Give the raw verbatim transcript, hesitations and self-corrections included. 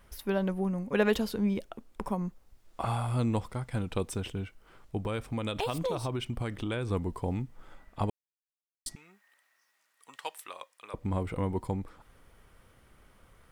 für deine Wohnung? Oder welche hast du irgendwie bekommen? Ah, noch gar keine tatsächlich. Wobei von meiner Echt Tante habe ich ein paar Gläser bekommen. Aber und Topflappen habe ich einmal bekommen.